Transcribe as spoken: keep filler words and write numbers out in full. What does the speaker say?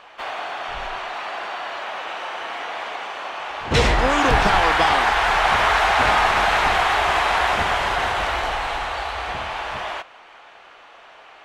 The brutal power bomb.